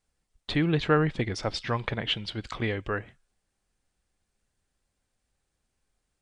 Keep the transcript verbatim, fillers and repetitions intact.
Two literary figures have strong connections with Cleobury.